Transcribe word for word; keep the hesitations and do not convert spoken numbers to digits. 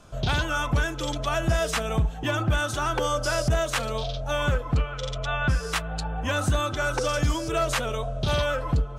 En la cuenta un par de cero y empezamos desde cero, ey. Y eso que soy un grosero, ey.